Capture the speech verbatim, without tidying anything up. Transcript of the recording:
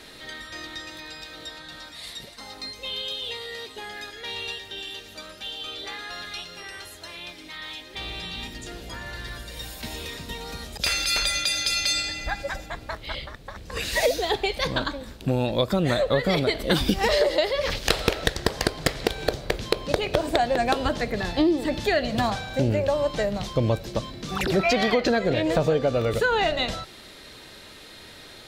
もうわかんないわかんない。結構さ、ルナ頑張ったくない？うん、さっきよりな全然頑張ったよな。うん、頑張ってた。めっちゃぎこちなくない？誘い方とか。そうやね。